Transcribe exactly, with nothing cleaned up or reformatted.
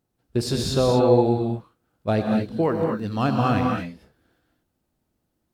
This is so like important in my mind